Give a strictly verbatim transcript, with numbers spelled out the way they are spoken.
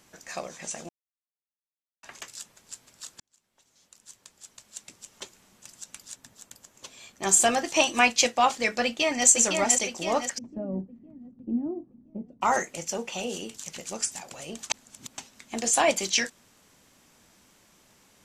color because I want. Now some of the paint might chip off there, but again, this is again, a rustic again, look, so, you know, it's art. It's okay if it looks that way. And besides, it's your